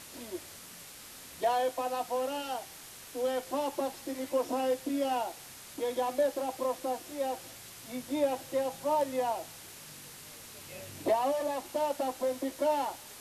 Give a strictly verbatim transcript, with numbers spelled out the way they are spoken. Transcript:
για επαναφορά του ΕΦΑΠΑΚ στην εικοσαετία και για μέτρα προστασίας, υγείας και ασφάλειας. Για όλα αυτά τα αφεντικά